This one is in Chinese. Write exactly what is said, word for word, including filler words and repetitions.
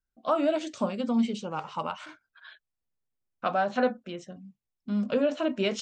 哦，原来是同一个东西是吧？好吧，好吧，它的别称，嗯，原来它的别